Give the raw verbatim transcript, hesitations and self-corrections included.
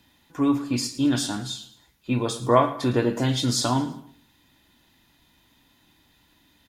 To prove his innocence, he was brought to the detention zone.